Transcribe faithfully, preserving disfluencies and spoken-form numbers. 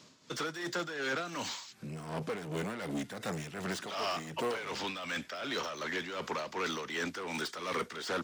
Tres días de verano. No, pero es bueno, el agüita también refresca un ah, poquito. Pero fundamental, y ojalá que llueva por allá por el oriente, donde está la represa del